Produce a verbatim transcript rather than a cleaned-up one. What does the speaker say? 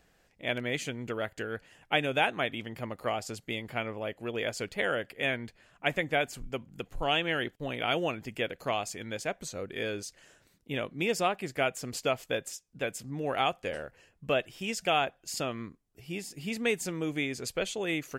animation director, I know that might even come across as being kind of like really esoteric. And I think that's the the primary point I wanted to get across in this episode is, you know, Miyazaki's got some stuff that's that's more out there, but he's got some he's he's made some movies, especially for